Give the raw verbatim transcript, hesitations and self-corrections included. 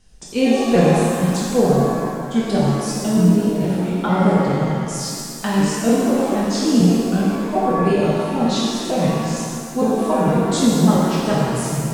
It goes at four to dance only every other dance, as over-fatigue and probably a harsh face would follow too much dancing.